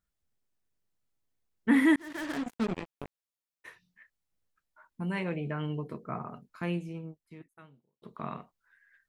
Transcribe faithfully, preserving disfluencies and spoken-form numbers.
花より団子とか、怪人じゅうさん号とか、